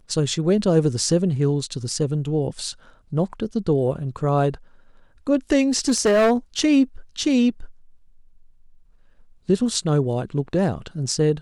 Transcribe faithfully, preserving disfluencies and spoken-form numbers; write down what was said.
So she went over the seven hills to the seven dwarfs, knocked at the door, and cried, "Good things to sell, cheap, cheap." Little Snow White looked out and said,